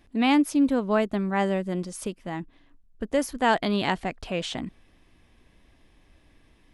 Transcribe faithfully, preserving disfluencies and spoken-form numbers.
The man seemed to avoid them rather than to seek them, but this without any affectation.